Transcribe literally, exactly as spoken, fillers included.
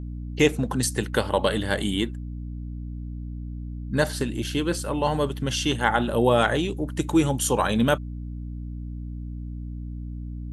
كيف مكنسة الكهرباء إلها إيد؟ نفس الإشي، بس اللهم بتمشيها على الأواعي وبتكويهم بسرعة، يعني ما